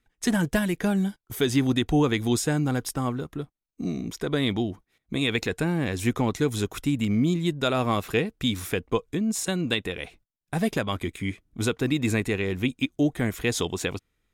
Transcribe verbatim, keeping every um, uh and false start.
Tu sais, dans le temps à l'école, là, vous faisiez vos dépôts avec vos scènes dans la petite enveloppe, là. Hum, c'était bien beau. Mais avec le temps, à ce vieux compte-là vous a coûté des milliers de dollars en frais, puis vous ne faites pas une scène d'intérêt. Avec la banque Q, vous obtenez des intérêts élevés et aucun frais sur vos services.